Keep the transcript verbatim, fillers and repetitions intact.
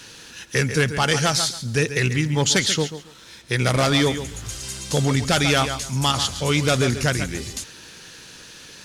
entre parejas del mismo sexo en la radio comunitaria más oída del Caribe.